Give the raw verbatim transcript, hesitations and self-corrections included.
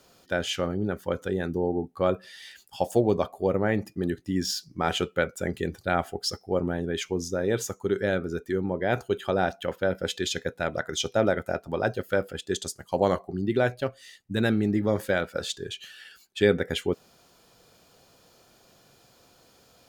meg mindenfajta ilyen dolgokkal, ha fogod a kormányt, mondjuk tíz másodpercenként ráfogsz a kormányra és hozzáérsz, akkor ő elvezeti önmagát, hogyha látja a felfestéseket, táblákat, és a táblákat általában látja, a felfestést, azt meg ha van, akkor mindig látja, de nem mindig van felfestés. És érdekes volt.